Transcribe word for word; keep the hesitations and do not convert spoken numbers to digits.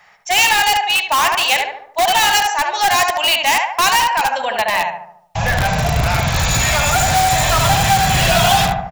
செயலாளர் பி பாண்டியன், பொருளாளர் சண்முகராஜ் உள்ளிட்ட பலர் கலந்து கொண்டனர்.